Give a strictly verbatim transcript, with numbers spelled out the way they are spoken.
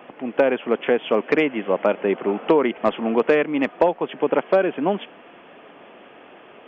puntare sull'accesso al credito da parte dei produttori, ma sul lungo termine poco si potrà fare se non si